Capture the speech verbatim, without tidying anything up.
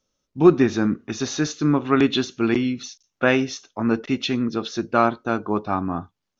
Buddhism is a system of religious beliefs based on the teachings of Siddhartha Gautama.